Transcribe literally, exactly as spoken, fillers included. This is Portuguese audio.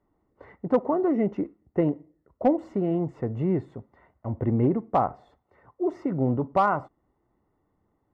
Então, quando a gente tem consciência disso, é um primeiro passo. O segundo passo